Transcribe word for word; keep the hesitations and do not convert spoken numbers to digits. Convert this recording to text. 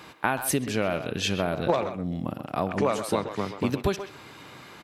há de sempre gerar, gerar claro. alguma, alguma claro, claro, claro, claro. E depois